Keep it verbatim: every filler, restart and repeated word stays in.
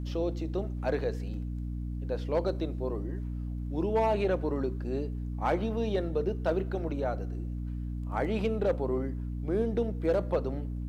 சோசித்தும் அர்ஹசி. இந்த ஸ்லோகத்தின் பொருள், உருவாகிற பொருளுக்கு அழிவு என்பது தவிர்க்க முடியாதது. அழிகின்ற பொருள் மீண்டும் பிறப்பதும்